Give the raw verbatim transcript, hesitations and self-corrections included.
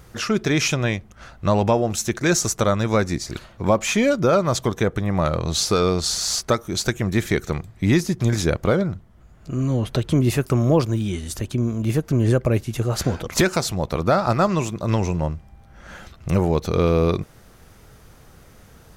большой трещиной на лобовом стекле со стороны водителя. Вообще, да, насколько я понимаю, с, с, так, с таким дефектом ездить нельзя, правильно? Ну, с таким дефектом можно ездить, с таким дефектом нельзя пройти техосмотр. Техосмотр, да, а нам нужен, нужен он. Вот.